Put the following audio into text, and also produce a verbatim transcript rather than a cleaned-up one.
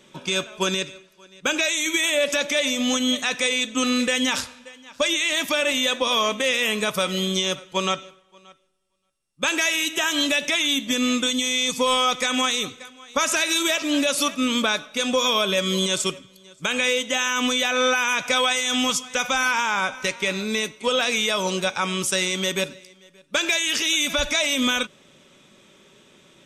képp nit ba ngay wéet akay muñ akay dunde ñax fa yéefar ya boobee nga fam ñépp not ba ngay jàng kay bind ñuy fooka moy fa sag wet nga sut Mbàkke mboolem ña sut ba ngay jaamu Yàlla ka way Mustafa te kenn nekkul ak yow nga am say mébét ba ngay xiifa kay mar